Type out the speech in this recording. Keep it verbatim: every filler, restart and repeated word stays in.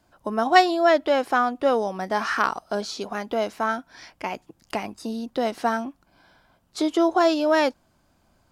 我们会因为对方对我们的好而喜欢对方，感感激对方。蜘蛛会因为